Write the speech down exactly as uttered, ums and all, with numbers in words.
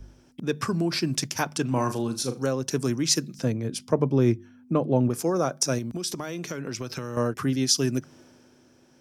The promotion to Captain Marvel is a relatively recent thing. It's probably not long before that time. Most of my encounters with her are previously in the